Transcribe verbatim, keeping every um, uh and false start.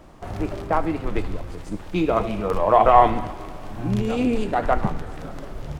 Da will ich mal wirklich absetzen. Die da, die da, da, da. Nee, da, da, da.